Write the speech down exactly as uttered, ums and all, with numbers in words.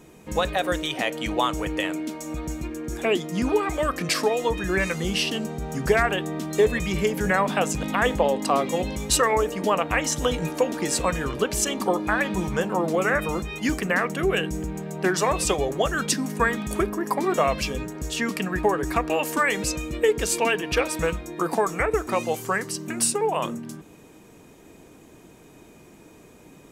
whatever the heck you want with them. Hey, you want more control over your animation? You got it. Every behavior now has an eyeball toggle, so if you want to isolate and focus on your lip sync or eye movement or whatever, you can now do it. There's also a one or two frame quick record option, so you can record a couple of frames, make a slight adjustment, record another couple of frames, and so on.